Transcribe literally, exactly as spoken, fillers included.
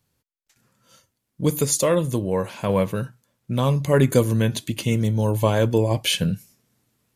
With the start of the war, however, non-party government became a more viable option.